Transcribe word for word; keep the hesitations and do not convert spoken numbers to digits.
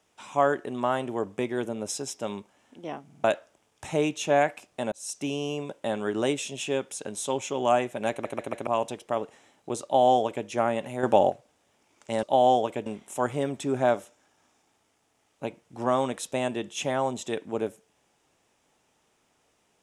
heart and mind were bigger than the system. Yeah. But paycheck and esteem and relationships and social life and economic, economic politics probably was all like a giant hairball. And all like a, for him to have like grown, expanded, challenged it would have